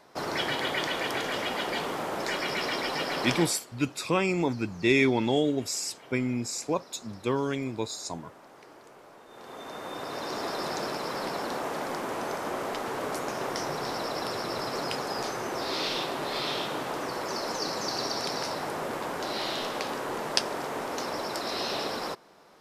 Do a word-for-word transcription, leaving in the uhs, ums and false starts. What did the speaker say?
It was the time of the day when all of Spain slept during the summer.